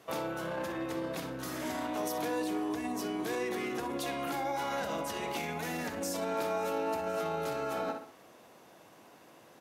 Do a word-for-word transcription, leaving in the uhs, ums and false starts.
I'll spread your wings and baby, don't you cry. I'll take you inside.